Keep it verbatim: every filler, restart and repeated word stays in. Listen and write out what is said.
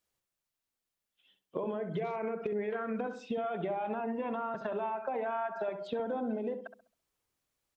ओम अज्ञानतिमिरान्धस्य ज्ञानाञ्जनशलाकया चक्षुरुन्मिलितम्